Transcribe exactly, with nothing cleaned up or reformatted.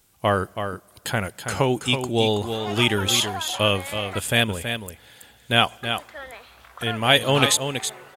are are kind of co-equal co- leaders, leaders of, of the family. The family. Now, now, in my own, ex- own experience,